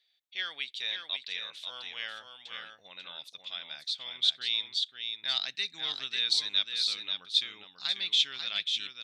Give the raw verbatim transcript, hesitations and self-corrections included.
Here we can Here we update can our firmware, update our firmware, turn on and off the Pimax home screen. Now, I did go now, over this in episode number two. I make sure that I keep